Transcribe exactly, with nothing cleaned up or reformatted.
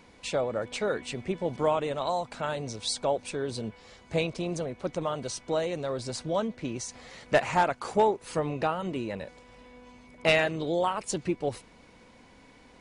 show at our church, and people brought in all kinds of sculptures and paintings, and we put them on display, and there was this one piece that had a quote from Gandhi in it, and lots of people